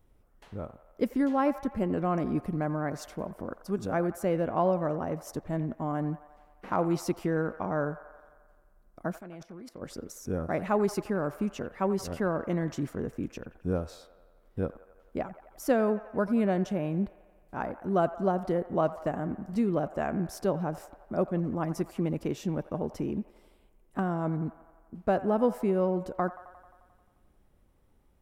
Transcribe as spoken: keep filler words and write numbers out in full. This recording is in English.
Yeah. If your life depended on it, you could memorize twelve words, which yeah. I would say that all of our lives depend on how we secure our our financial resources, yeah. right? How we secure our future, how we secure right. our energy for the future. Yes. Yeah. Yeah. So working at Unchained, I loved, loved it, loved them, do love them, still have open lines of communication with the whole team. Um, but Level Field, our